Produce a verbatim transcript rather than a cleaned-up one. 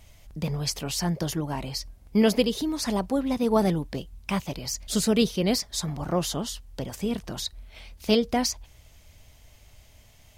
de nuestros santos lugares. Nos dirigimos a la Puebla de Guadalupe, Cáceres. Sus orígenes son borrosos, pero ciertos. Celtas